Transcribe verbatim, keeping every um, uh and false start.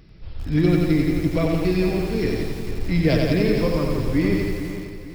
Διότι υπάρχουν και δημορφίες. Οι γιατροί, οι φαρμακοποιοί,